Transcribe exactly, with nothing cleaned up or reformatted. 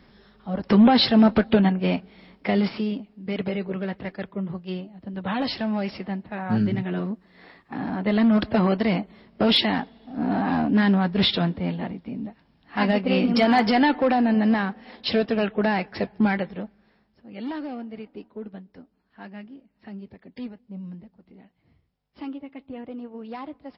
ಅವರು ತುಂಬಾ ಶ್ರಮ ಪಟ್ಟು ನನಗೆ ಕಲಿಸಿ ಬೇರೆ ಬೇರೆ ಗುರುಗಳ ಹತ್ರ ಕರ್ಕೊಂಡು ಹೋಗಿ ಅದೊಂದು ಬಹಳ ಶ್ರಮ ವಹಿಸಿದಂತಹ ದಿನಗಳು. ಅದೆಲ್ಲ ನೋಡ್ತಾ ಹೋದ್ರೆ ಬಹುಶಃ ನಾನು ಅದೃಷ್ಟವಂತೆ ಎಲ್ಲ ರೀತಿಯಿಂದ. ಹಾಗಾಗಿ ಜನ ಜನ ಕೂಡ ನನ್ನನ್ನ ಶ್ರೋತೃಗಳು ಕೂಡ ಅಕ್ಸೆಪ್ಟ್ ಮಾಡಿದ್ರು. ಸೊ ಎಲ್ಲ ಒಂದು ರೀತಿ ಕೂಡ್ ಬಂತು. ಹಾಗಾಗಿ ಸಂಗೀತ ಕಟ್ಟಿ ಇವತ್ತು ನಿಮ್ಮ ಮುಂದೆ ಕೂತಿದ್ದಾಳೆ. ಸಂಗೀತ ಕಟ್ಟಿ ಅವರೇ, ನೀವು ಯಾರ ಹತ್ರ